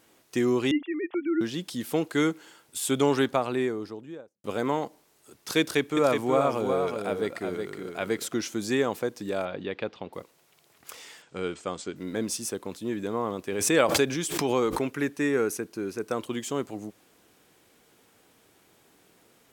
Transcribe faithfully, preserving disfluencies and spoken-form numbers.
théoriques et méthodologiques qui font que ce dont je vais parler aujourd'hui a vraiment très très peu très à, très voir, peu à voir euh, avec, avec, euh, avec ce que je faisais en fait il y a, il y a quatre ans, quoi. Enfin, euh, même si ça continue évidemment à m'intéresser. Alors peut-être juste pour euh, compléter euh, cette, cette introduction et pour que vous